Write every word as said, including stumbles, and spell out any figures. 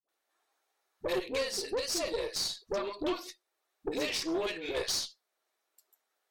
Argaz d asalas, tameṭṭut d acu alemmas.